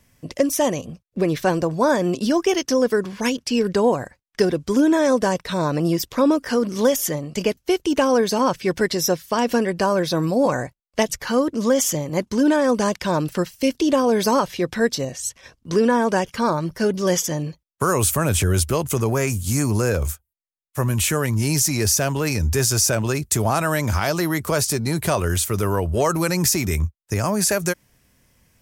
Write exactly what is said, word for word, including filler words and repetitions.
and setting. When you find the one, you'll get it delivered right to your door. Go to Blue Nile dot com and use promo code LISTEN to get fifty dollars off your purchase of five hundred dollars or more. That's code LISTEN at Blue Nile dot com for fifty dollars off your purchase. Blue Nile dot com, code LISTEN. Burrow's furniture is built for the way you live. From ensuring easy assembly and disassembly to honoring highly requested new colors for their award-winning seating, they always have their...